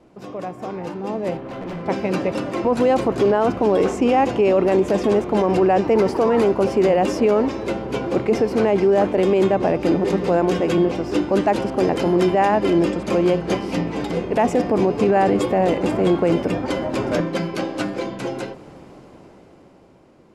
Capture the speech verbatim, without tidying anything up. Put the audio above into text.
Los corazones, ¿no? de, de nuestra gente. Somos muy afortunados, como decía, que organizaciones como Ambulante nos tomen en consideración, porque eso es una ayuda tremenda para que nosotros podamos seguir nuestros contactos con la comunidad y nuestros proyectos. Gracias por motivar esta, este encuentro.